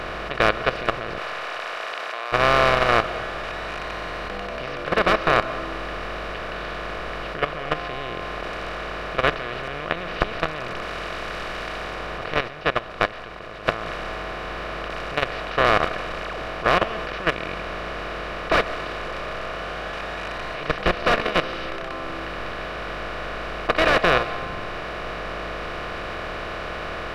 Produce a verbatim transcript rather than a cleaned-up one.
Egal, wird das hier nochmal mit. Ah. Dieses blöde Wasser. Ich will doch nur eine Fee. Leute, ich will nur eine Fee fangen. Okay, sind ja noch drei Stück oder so da. Next try. Round three. Fight! Ey, das gibt's doch nicht. Okay, Leute.